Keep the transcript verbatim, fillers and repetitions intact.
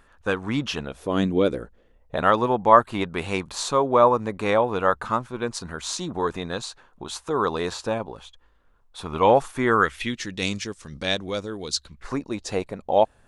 that region of fine weather, and our little barkie had behaved so well in the gale that our confidence in her seaworthiness was thoroughly established, so that all fear of future danger from bad weather was completely taken off.